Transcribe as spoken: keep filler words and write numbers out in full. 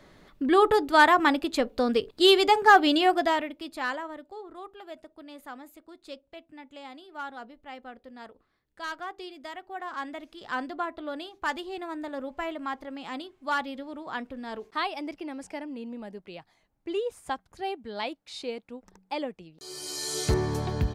Bluetooth ద్వారా మనకి చెప్తోంది. ఈ విధంగా వినియోగదారుడికి చాలా వరకు రూట్లు వెతుక్కునే సమస్యకు చెక్ పెట్టినట్లే అని వారు అభిప్రాయపడుతున్నారు. కాగా దీని ధర కూడా అందరికీ అందుబాటులోనే పదిహేను వందల రూపాయలు మాత్రమే అని వారిరువురు అంటున్నారు. హాయ్ అందరికీ నమస్కారం, నేను మీ Madhupriya. Please subscribe, like, share to allow TV.